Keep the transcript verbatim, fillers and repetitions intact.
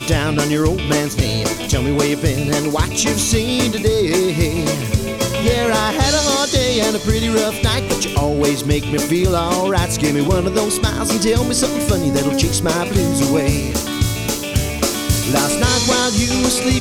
Down on your old man's knee, tell me where you've been and what you've seen today. Yeah, I had a hard day and a pretty rough night, but you always make me feel alright. So give me one of those smiles and tell me something funny that'll chase my blues away. Last night while you were sleeping,